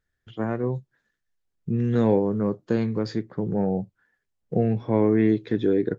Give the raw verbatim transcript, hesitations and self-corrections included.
Raro, no, no tengo así como un hobby que yo diga